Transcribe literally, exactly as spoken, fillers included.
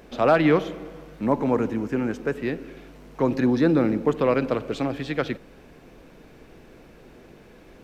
Salarios, no como retribución en especie, contribuyendo en el impuesto a la renta a las personas físicas y